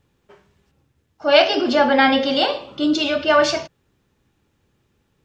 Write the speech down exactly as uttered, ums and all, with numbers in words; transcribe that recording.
खोया की गुजिया बनाने के लिए किन चीजों की आवश्यकता